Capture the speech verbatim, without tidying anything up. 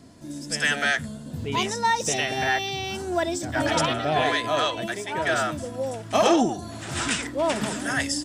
Stand back. Please stand back. What is it? Oh, wait. Oh, I think. Um, oh! Whoa. Nice.